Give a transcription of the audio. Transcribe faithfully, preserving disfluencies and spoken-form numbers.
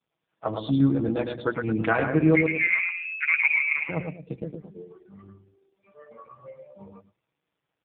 I will see you in the next Herculean Guide video. Take care.